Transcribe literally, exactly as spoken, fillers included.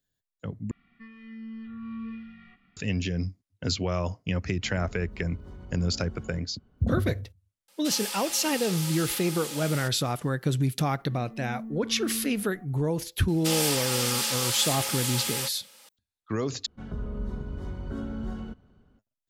you know, engine as well, you know, paid traffic and, and those type of things. Perfect. Well, listen, outside of your favorite webinar software, because we've talked about that, what's your favorite growth tool or, or software these days? Growth